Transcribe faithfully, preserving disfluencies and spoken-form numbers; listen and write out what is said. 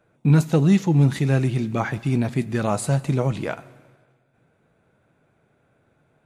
نستضيف من خلاله الباحثين في الدراسات العليا.